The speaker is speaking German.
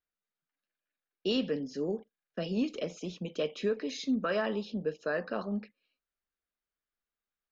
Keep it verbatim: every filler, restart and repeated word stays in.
Ebenso verhielt es sich mit der türkischen bäuerlichen Bevölkerung.